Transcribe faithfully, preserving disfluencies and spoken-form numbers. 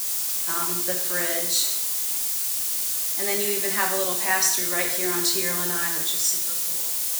um, the fridge. And then you even have a little pass-through right here onto your lanai, which is super cool.